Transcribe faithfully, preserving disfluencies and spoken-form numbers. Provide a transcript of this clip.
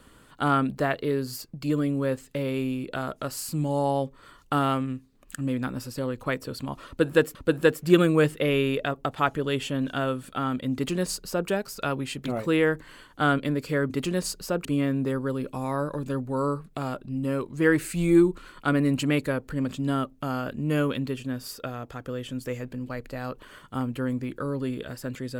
um, that is dealing with a uh, a small, um, or maybe not necessarily quite so small, but that's but that's dealing with a a, a population of um, indigenous subjects. Uh, we should be right. clear um, in the care of indigenous subjects, there really are or there were uh, no very few, um, and in Jamaica pretty much no uh, no indigenous uh, populations. They had been wiped out um, during the early uh, centuries of